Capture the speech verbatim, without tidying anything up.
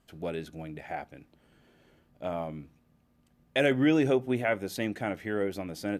what is going to happen. Um, and I really hope we have the same kind of heroes on the Senate